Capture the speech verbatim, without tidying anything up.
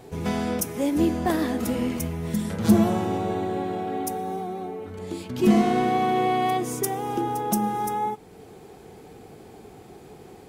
de mi Padre. Oh, que